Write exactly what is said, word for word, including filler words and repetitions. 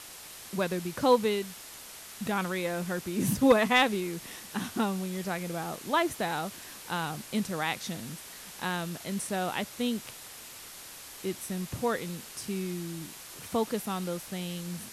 whether it be COVID, gonorrhea, herpes, what have you, um, when you're talking about lifestyle um, interactions. Um, and so I think it's important to focus on those things